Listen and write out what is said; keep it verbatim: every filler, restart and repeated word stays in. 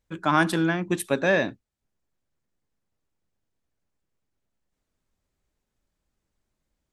फिर कहाँ चलना है, कुछ पता है?